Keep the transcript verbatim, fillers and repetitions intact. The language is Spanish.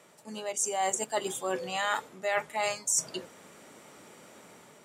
Universidades de California, Berkeley y